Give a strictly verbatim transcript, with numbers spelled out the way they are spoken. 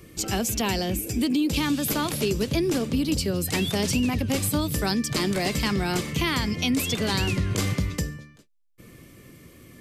Of Stylus, the new Canva selfie with inbuilt beauty tools and thirteen megapixel front and rear camera. Can Instaglam.